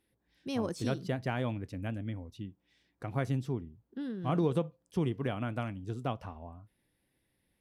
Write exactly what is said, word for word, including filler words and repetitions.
灭火器、哦、比较 家, 家用的简单的灭火器，赶快先处理。嗯，然后如果说处理不了，那当然你就是到逃啊。